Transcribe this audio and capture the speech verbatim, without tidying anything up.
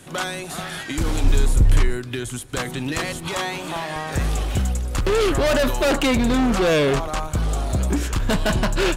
Bangs, you can disappear, disrespecting that game. What a fucking loser!